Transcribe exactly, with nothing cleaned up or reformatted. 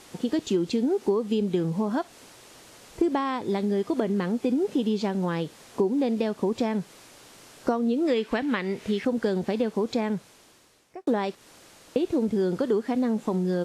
khi có triệu chứng của viêm đường hô hấp. Thứ ba là người có bệnh mãn tính khi đi ra ngoài cũng nên đeo khẩu trang. Còn những người khỏe mạnh thì không cần phải đeo khẩu trang. Các loại ấy thông thường có đủ khả năng phòng ngừa